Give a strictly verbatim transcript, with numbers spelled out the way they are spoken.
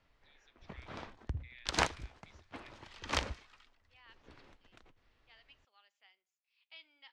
Yeah, absolutely. Yeah, that makes a lot of sense. And